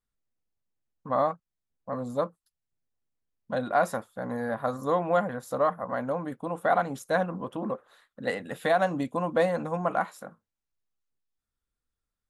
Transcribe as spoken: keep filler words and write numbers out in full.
ما اه ما بالظبط. ما للأسف يعني حظهم وحش الصراحة، مع إنهم بيكونوا فعلا يستاهلوا البطولة، ل- فعلا بيكونوا باين إن هم الأحسن.